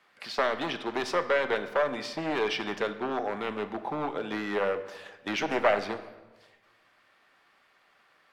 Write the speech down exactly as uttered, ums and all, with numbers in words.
qui s'en vient. J'ai trouvé ça bien, bien le fun. Ici, euh, chez les Talbot, on aime beaucoup les, euh, les jeux d'évasion.